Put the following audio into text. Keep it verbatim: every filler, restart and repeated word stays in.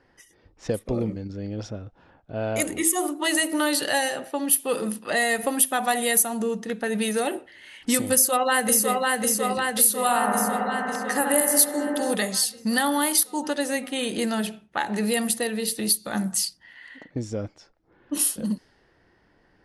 Isso é pelo menos é engraçado. Uh, E, e só depois é que nós ah, fomos, po- eh, fomos para a avaliação do TripAdvisor e o sim. pessoal lá diz, pessoal lá diz, pessoal lá diz, pessoal, cadê as esculturas? Não há esculturas aqui. E nós, pá, devíamos ter visto isto antes. Exato.